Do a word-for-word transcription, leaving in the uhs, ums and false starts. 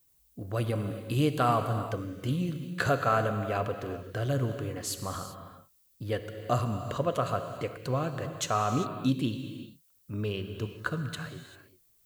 वयम् एतावन्तं दीर्घकालं यावत् दलरूपेण स्मः यत् अहं भवतः त्यक्त्वा गच्छामि इति मे दुःखं जायते।